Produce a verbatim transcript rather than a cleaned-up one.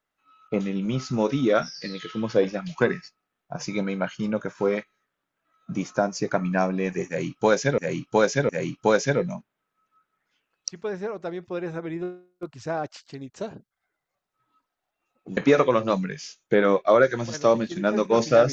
en el mismo día en el que fuimos a Islas Mujeres. Así que me imagino que fue distancia caminable desde ahí. Puede ser, de ahí, puede ser, de ahí, puede ser o no. Sí puede ser, o también podrías haber ido quizá a Chichen Itza. Me pierdo con los nombres, pero ahora que me has Bueno, estado Chichen Itza mencionando es cosas, caminable.